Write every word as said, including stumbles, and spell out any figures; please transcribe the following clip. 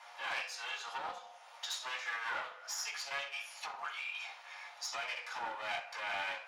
Alright, so there's a hole. Just measured it up, six ninety-three. So I'm going to call that uh,